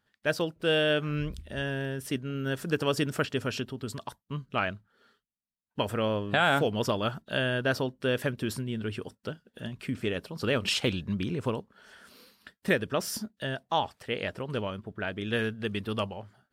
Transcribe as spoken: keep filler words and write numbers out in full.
Det er solgt uh, uh, siden, dette var siden første i første to tusen atten, la jeg inn. Bare for å ja, ja. få med oss alle. Uh, det er solgt uh, fem tusen ni hundre tjueåtte uh, Q fire e-tron, så det er jo en sjelden bil i forhold. Tredjeplass, uh, A tre e-tron, det var jo en populær bil, det, det begynte jo å dabbe av.